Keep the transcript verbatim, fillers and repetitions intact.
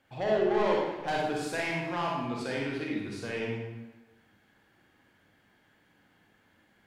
The whole world has the same problem, the same disease, the same